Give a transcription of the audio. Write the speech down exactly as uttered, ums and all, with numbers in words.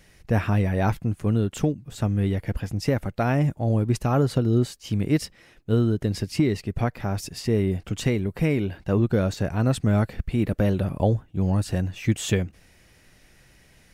Der har jeg i aften fundet to, som jeg kan præsentere for dig, og vi startede således time et med den satiriske podcast-serie Total Lokal, der udgøres af Anders Mørk, Peter Balder og Jonathan Schütze.